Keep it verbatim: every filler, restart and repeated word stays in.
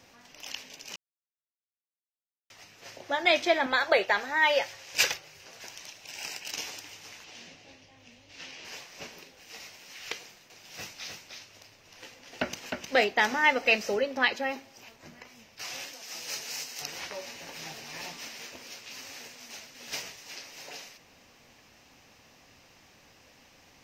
Mã này trên là mã bảy tám hai ạ. bảy tám hai và kèm số điện thoại cho em.